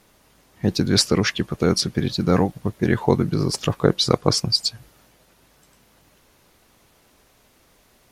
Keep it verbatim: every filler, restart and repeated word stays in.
Эти две старушки пытаются перейти дорогу по переходу без островка безопасности.